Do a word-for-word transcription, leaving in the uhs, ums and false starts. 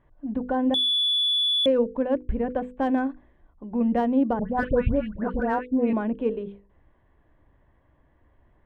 दुकानदार उकळत फिरत असताना गुंडांनी बाजारपेठेत घबराट निर्माण केली.